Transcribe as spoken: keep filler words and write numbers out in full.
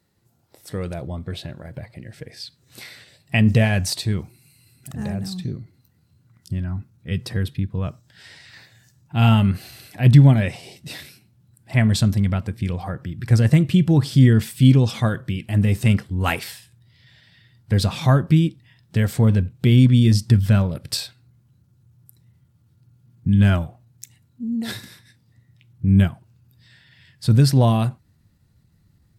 throw that one percent right back in your face. And dads too. And dads too. You know, it tears people up. Um, I do want to hammer something about the fetal heartbeat, because I think people hear fetal heartbeat and they think life. There's a heartbeat, therefore the baby is developed. No. No. No. So this law